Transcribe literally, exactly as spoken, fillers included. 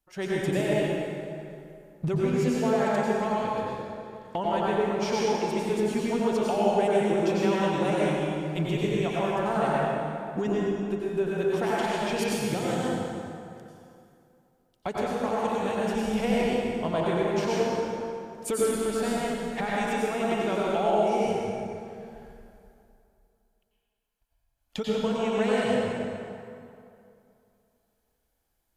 Trading today, the reason why I took profit on my Bitcoin short is because Q one was already glitching down the lane and giving me a hard time when the, the, the, the crash had just begun. I took profit of nineteen K on my Bitcoin short, thirty percent, happy as a flame because I was all in. Took the money and ran.